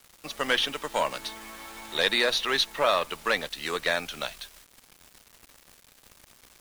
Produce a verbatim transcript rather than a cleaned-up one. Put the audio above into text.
permission to perform it. Lady Esther is proud to bring it to you again tonight.